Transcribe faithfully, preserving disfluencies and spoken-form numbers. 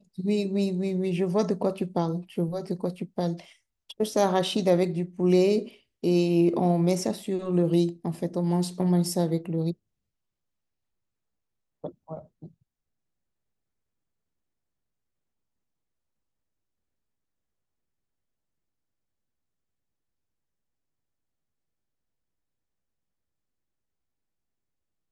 Oui, oui, oui, oui, je vois de quoi tu parles. Je vois de quoi tu parles. Sauce arachide avec du poulet et on met ça sur le riz. En fait, on mange, on mange ça avec le riz. Ouais.